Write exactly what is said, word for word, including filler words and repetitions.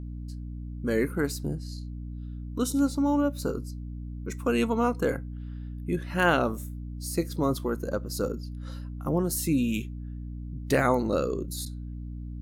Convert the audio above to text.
Merry Christmas. Listen to some old episodes. There's plenty of them out there. You have six months worth of episodes. I want to see downloads.